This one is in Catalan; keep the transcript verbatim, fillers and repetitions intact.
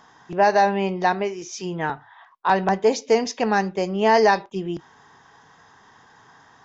privadament la medicina, al mateix temps que mantenia l'activitat.